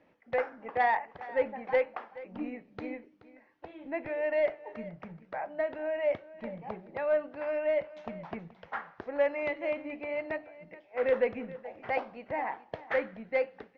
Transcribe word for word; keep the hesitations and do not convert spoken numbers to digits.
Dig that, dig dig, give give. Nagure, give give. Bam nagure, give give. Nyawal gure, give give. Fulani khaji ke nak. Ere dig dig, dig that, dig dig.